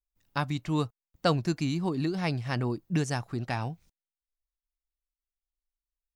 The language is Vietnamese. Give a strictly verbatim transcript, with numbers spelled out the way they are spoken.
Avitour, Tổng thư ký Hội Lữ hành Hà Nội đưa ra khuyến cáo.